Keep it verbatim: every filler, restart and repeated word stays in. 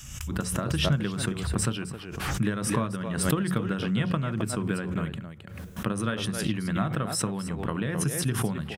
Достаточно для высоких пассажиров. Для раскладывания столиков даже не понадобится убирать ноги. Прозрачность иллюминаторов в салоне управляется с телефона.